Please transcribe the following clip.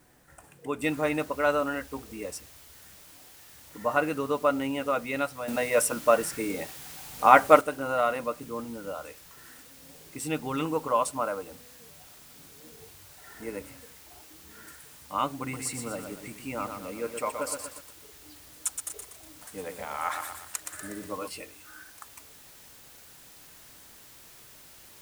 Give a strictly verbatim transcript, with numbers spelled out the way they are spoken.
वो जिन भाई ने पकड़ा था उन्होंने टुक दिया इसे। तो बाहर के दो दो पर नहीं है, तो अब ये ना समझना ये असल पर इसके ही है। आठ पर तक नज़र आ रहे हैं, बाकी दो नहीं नज़र आ रहे। किसी ने गोल्डन को क्रॉस मारा है भजन, ये देखें, आँख बड़ी हंसी बनाई है, तीखी आँख बनाई और चौकस, ये देखें मेरी बगल शरी।